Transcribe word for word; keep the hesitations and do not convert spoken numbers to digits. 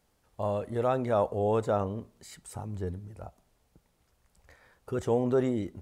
어, 열왕기하 오 장 십삼 절입니다. 그 종들이